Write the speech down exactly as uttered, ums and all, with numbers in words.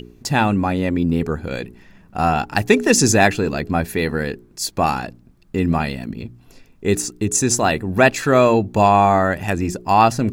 Town Miami neighborhood. Uh, I think this is actually like my favorite spot in Miami. It's it's this like retro bar. It has these awesome